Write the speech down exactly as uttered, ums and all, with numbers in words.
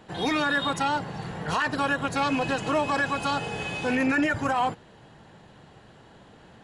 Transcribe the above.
भूल गरेको छ, घात गरेको छ, मधेसद्रोह गरेको छ, त्यो निन्दनीय कुरा हो।